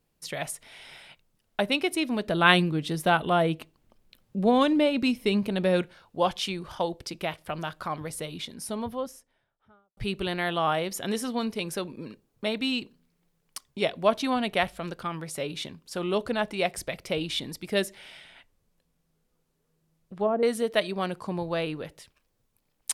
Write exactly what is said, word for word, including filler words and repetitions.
stress. I think it's even with the language, is that like, one may be thinking about what you hope to get from that conversation. Some of us have people in our lives, and this is one thing. So maybe, yeah, what do you want to get from the conversation? So looking at the expectations, because what is it that you want to come away with?